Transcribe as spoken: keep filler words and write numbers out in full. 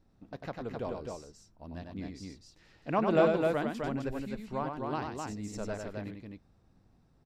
a couple of dollars on that news. And on the local front, one of the few bright lights in the South African